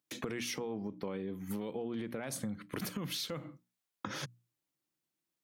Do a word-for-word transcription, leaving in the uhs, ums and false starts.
перейшов у той, в All Elite Wrestling, про те, що